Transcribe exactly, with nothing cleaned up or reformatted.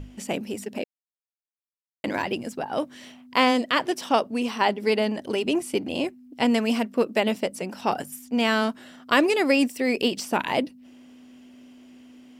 the same piece of paper and writing as well. And at the top, we had written leaving Sydney, and then we had put benefits and costs. Now, I'm going to read through each side.